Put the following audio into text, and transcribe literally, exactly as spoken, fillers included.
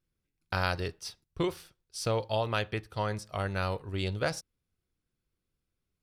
Add it. Poof. So all my Bitcoins are now reinvested.